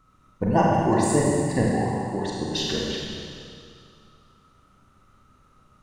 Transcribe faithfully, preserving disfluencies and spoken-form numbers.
but not before setting the temple on a course for destruction.